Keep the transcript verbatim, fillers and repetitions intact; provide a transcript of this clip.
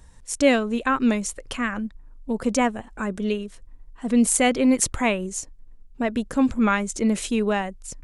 Still, the utmost that can, or could ever, I believe, have been said in its praise, might be compromised in a few words.